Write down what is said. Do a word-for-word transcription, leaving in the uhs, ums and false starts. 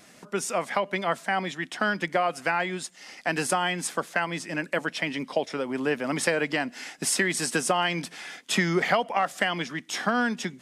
Purpose of helping our families return to God's values and designs for families in an ever-changing culture that we live in. Let me say that again. The series is designed to help our families return to